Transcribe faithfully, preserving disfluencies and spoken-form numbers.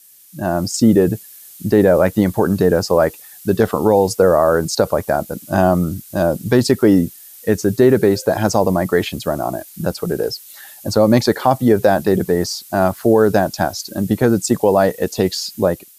um, seeded data, like the important data. So like the different roles there are and stuff like that. But um, uh, basically, it's a database that has all the migrations run on it. That's what it is. And so it makes a copy of that database uh, for that test. And because it's SQLite, it takes like